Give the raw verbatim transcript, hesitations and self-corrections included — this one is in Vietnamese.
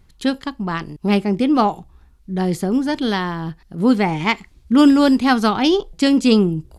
chúc các bạn ngày càng tiến bộ, đời sống rất là vui vẻ, luôn luôn theo dõi chương trình